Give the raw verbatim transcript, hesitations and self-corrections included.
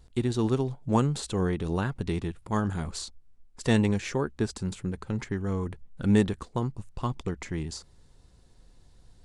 It is a little one-story dilapidated farmhouse, standing a short distance from the country road amid a clump of poplar trees.